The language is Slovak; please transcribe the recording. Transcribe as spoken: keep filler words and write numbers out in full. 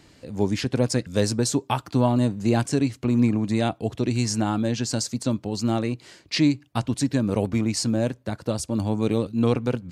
Vo vyšetrovacej väzbe sú aktuálne viacerí vplyvní ľudia, o ktorých je známe, že sa s Ficom poznali, či, a tu citujem, robili Smer, tak to aspoň hovoril Norbert